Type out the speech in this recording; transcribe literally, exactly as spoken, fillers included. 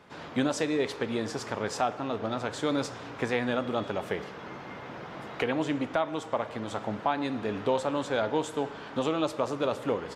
y una serie de experiencias que resaltan las buenas acciones que se generan durante la feria. Queremos invitarlos para que nos acompañen del dos al once de agosto, no solo en las plazas de las flores,